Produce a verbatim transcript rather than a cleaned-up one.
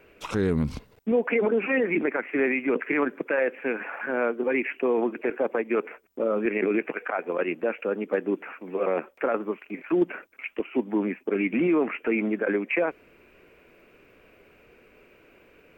Кремль. Ну, Кремль уже видно, как себя ведет. Кремль пытается э, говорить, что ВГТРК пойдет, э, вернее, ВГТРК говорит, да, что они пойдут в э, Страсбургский суд, что суд был несправедливым, что им не дали участвовать.